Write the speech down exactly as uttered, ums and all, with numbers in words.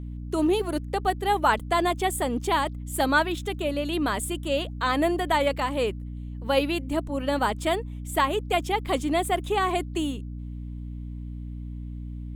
तुम्ही वृत्तपत्र वाटतानाच्या संचात समाविष्ट केलेली मासिके आनंददायक आहेत. वैविध्यपूर्ण वाचन साहित्याच्या खजिन्यासारखी आहेत ती.